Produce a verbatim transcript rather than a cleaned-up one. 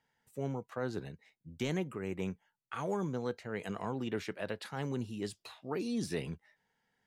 former president, denigrating our military and our leadership at a time when he is praising